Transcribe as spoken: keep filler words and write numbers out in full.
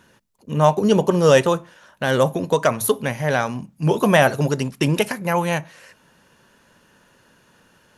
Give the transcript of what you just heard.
Nó cũng như một con người thôi, là nó cũng có cảm xúc này, hay là mỗi con mèo lại có một cái tính tính cách khác nhau nha.